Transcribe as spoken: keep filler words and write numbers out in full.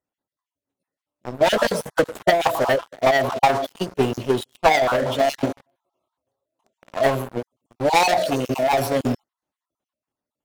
What is the profit of our keeping his charge and of walking as in